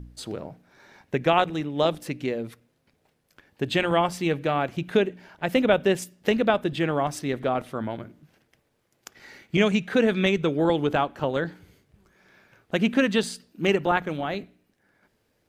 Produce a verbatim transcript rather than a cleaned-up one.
will. The godly love to give. The generosity of God. He could, I think about this, think about the generosity of God for a moment. You know, he could have made the world without color. Like he could have just made it black and white.